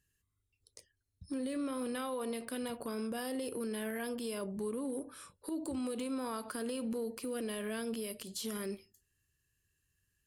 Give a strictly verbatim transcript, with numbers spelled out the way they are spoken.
Mlima unaoonekana kwa mbali una rangi ya buluu huku mlima wa karibu ukiwa na rangi ya kijani.